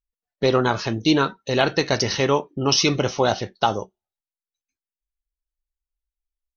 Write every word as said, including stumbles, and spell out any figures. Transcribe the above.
Pero en Argentina el arte callejero no siempre fue aceptado.